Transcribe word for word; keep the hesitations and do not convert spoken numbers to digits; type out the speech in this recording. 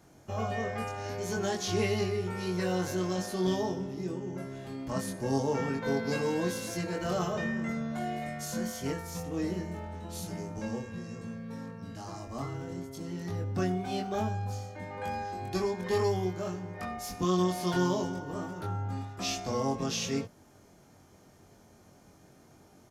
Значения злословию, поскольку грусть всегда соседствует с любовью. Давайте понимать друг друга с полуслова, чтобы шиб